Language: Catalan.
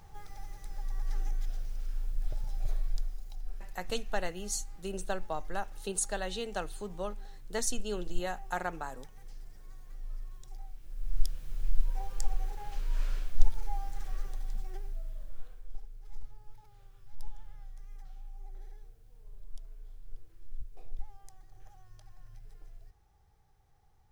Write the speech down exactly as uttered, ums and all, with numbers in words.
aquell paradís dins del poble fins que la gent del futbol decidí un dia arrambar-ho.